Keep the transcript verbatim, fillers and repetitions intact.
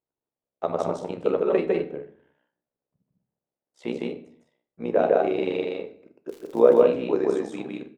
Amazon Kindle Paper. Sí, sí. Mira, eh, tú allí puedes subir